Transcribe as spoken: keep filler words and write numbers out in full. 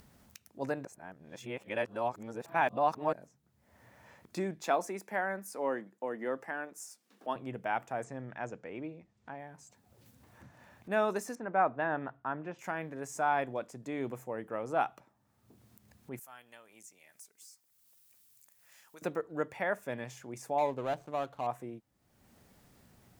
Well, then, do Chelsea's parents or or your parents want you to baptize him as a baby? I asked. No, this isn't about them. I'm just trying to decide what to do before he grows up. We find no easy answers. With the b- repair finish, we swallowed the rest of our coffee.